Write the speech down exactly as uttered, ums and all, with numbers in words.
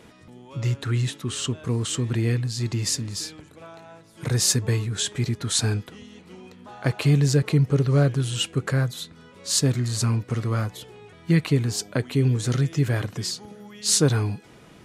Dito isto, soprou sobre eles e disse-lhes: Recebei o Espírito Santo. Aqueles a quem perdoardes os pecados, ser-lhes-ão perdoados, e aqueles a quem os retiverdes, serão